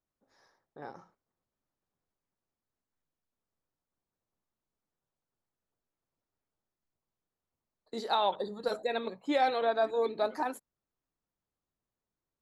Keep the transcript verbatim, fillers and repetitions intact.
Ja. Ich auch. Ich würde das gerne markieren oder da so und dann kannst